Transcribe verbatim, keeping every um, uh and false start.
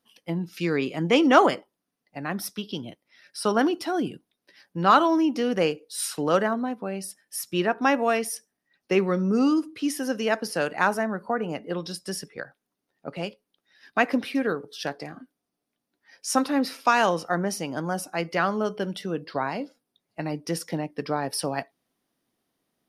and fury, and they know it, and I'm speaking it. So let me tell you, not only do they slow down my voice, speed up my voice, they remove pieces of the episode as I'm recording it. It'll just disappear. Okay? My computer will shut down. Sometimes files are missing unless I download them to a drive and I disconnect the drive. So I